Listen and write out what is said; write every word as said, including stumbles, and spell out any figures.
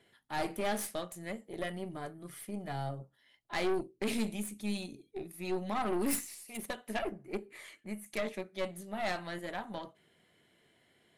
Aí tem as fotos, né? Ele animado no final. Aí eu- ele disse que viu uma luz atrás dele. Disse que achou que ia desmaiar, mas era a moto.